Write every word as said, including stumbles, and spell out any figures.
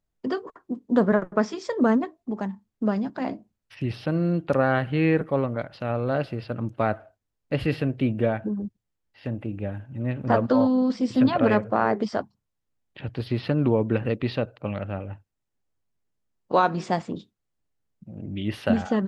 Itu udah berapa season? Banyak bukan? Banyak kayak. Season terakhir kalau nggak salah season empat. Eh season tiga. Hmm. Season tiga. Ini udah Satu mau season seasonnya terakhir. berapa episode? Satu season dua belas episode kalau nggak salah. Wah, bisa sih. Bisa. Bisa.